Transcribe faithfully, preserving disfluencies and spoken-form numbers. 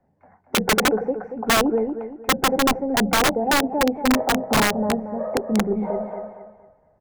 The prefix "great" represents a direct translation of Norman to English.